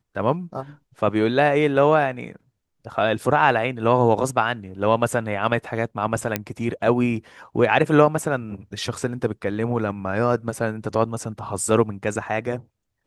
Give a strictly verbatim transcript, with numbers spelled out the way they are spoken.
تمام. اه. فبيقول لها ايه اللي هو يعني خ- الفراق على عيني، اللي هو هو غصب عني، اللي هو مثلا هي عملت حاجات معاه مثلا كتير قوي. وعارف اللي هو مثلا الشخص اللي انت بتكلمه لما يقعد مثلا انت تقعد مثلا تحذره من كذا حاجه،